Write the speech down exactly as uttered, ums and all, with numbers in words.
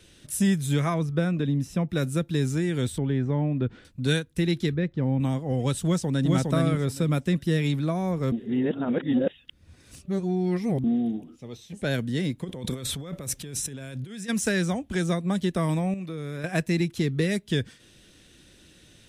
Du house band de l'émission Plaza Plaisir sur les ondes de Télé-Québec. On, en, on reçoit son animateur ouais, son ce matin, Pierre-Yves Lard. Bonjour. Ça va super bien. Écoute, on te reçoit parce que c'est la deuxième saison présentement qui est en ondes à Télé-Québec.